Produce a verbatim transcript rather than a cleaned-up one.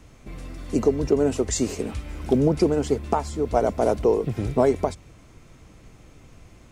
y con mucho menos oxígeno, con mucho menos espacio para, para todo. Uh-huh. No hay espacio.